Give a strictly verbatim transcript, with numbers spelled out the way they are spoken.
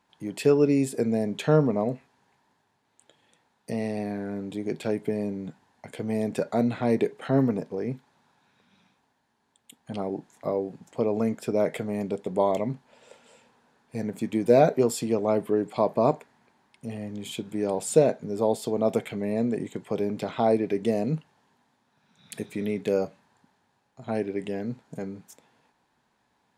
utilities, and then terminal, and you could type in a command to unhide it permanently, and I'll, I'll put a link to that command at the bottom. And if you do that, you'll see your library pop up and you should be all set. And there's also another command that you could put in to hide it again if you need to hide it again. And